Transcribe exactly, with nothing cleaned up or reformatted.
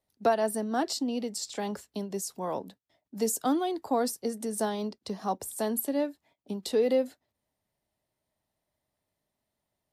but as a much-needed strength in this world. This online course is designed to help sensitive, intuitive,